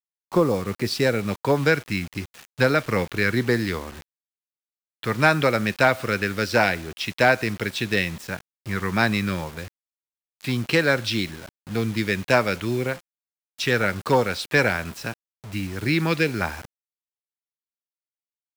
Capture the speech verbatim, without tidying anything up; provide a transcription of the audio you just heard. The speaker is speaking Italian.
coloro che si erano convertiti dalla propria ribellione. Tornando alla metafora del vasaio citata in precedenza in Romani nove, finché l'argilla non diventava dura, c'era ancora speranza di rimodellare.